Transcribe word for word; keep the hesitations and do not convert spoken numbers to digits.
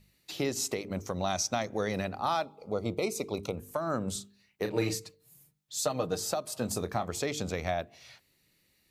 his statement from last night, where in an odd, where he basically confirms at least some of the substance of the conversations they had.